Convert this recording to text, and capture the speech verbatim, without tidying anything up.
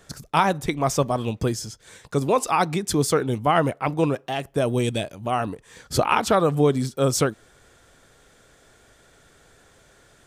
Because I had to take myself out of them places. Because once I get to a certain environment, I'm going to act that way in that environment. So I try to avoid these uh, certain